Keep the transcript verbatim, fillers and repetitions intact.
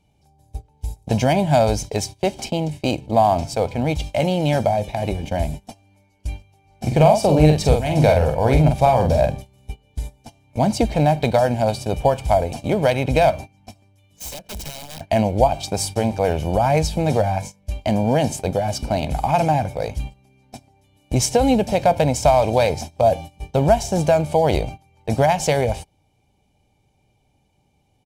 The drain hose is fifteen feet long, so it can reach any nearby patio drain. You could also lead it to a rain gutter or even a flower bed. Once you connect a garden hose to the porch potty, you're ready to go. Set the timer and watch the sprinklers rise from the grass and rinse the grass clean automatically. You still need to pick up any solid waste, but the rest is done for you. The grass area